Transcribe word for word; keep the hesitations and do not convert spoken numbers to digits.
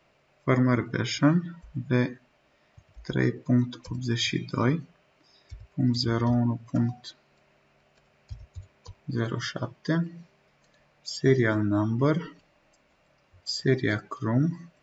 firmware version v trei punct optzeci și doi punct zero unu punct zero șapte, serial number, seria C R U M,